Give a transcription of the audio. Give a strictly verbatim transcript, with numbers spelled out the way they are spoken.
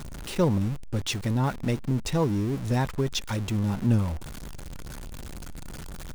Kill me, but you cannot make me tell you that which I do not know.